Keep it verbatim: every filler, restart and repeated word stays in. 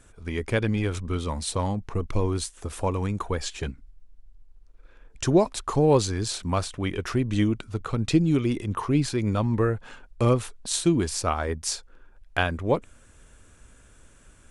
the Academy of Besançon proposed the following question. To what causes must we attribute the continually increasing number of suicides, and what